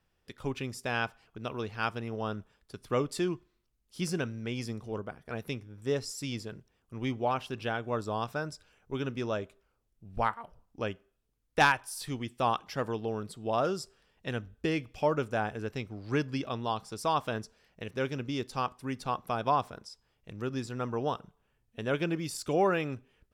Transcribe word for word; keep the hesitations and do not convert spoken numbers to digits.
the coaching staff would not really have anyone to throw to. He's an amazing quarterback. And I think this season, when we watch the Jaguars offense, we're going to be like, wow, like that's who we thought Trevor Lawrence was. And a big part of that is I think Ridley unlocks this offense. And if they're going to be a top three, top five offense, and Ridley's their number one, and they're going to be scoring